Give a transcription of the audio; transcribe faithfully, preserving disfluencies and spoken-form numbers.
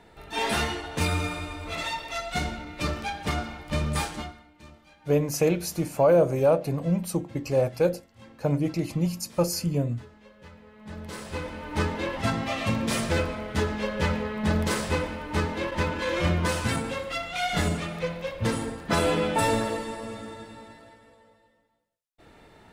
Wenn selbst die Feuerwehr den Umzug begleitet, kann wirklich nichts passieren.